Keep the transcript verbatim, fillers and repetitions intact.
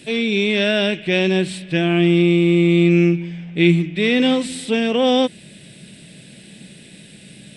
إياك نستعين اهدنا الصراط